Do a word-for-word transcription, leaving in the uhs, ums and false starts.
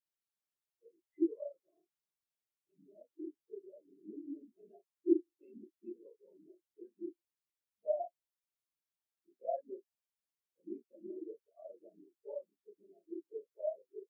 I know that I was on the board because when I did this part of it,